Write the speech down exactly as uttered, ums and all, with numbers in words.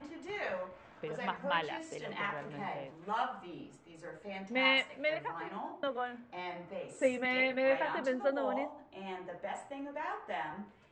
to do was I purchased an applique. Love these. These are fantastic. They're vinyl and they stick right onto the wall. And the best thing about them